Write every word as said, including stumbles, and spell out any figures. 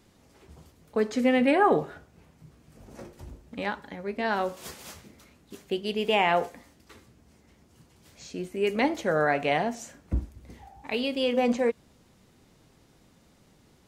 What you gonna do? Yeah, there we go. You figured it out. She's the adventurer, I guess. Are you the adventurer?